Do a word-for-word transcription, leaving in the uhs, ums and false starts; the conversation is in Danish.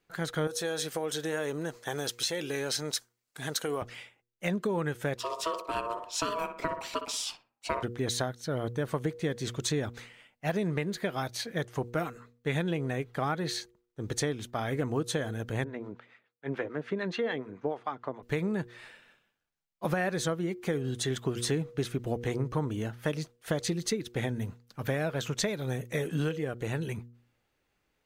har skrevet til os i forhold til det her emne. Han er speciallæge, og sådan, han skriver, angående fertilitetsbehandling, senere kompleks, som det bliver sagt, og derfor vigtigt at diskutere. Er det en menneskeret at få børn? Behandlingen er ikke gratis. Den betales bare ikke af modtagerne af behandlingen. Men hvad med finansieringen? Hvorfra kommer pengene? Og hvad er det så, vi ikke kan yde tilskud til, hvis vi bruger penge på mere fertilitetsbehandling? Og hvad er resultaterne af yderligere behandling?